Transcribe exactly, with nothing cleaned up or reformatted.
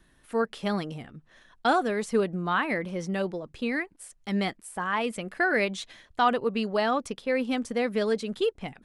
for killing him. Others who admired his noble appearance, immense size, and courage thought it would be well to carry him to their village and keep him.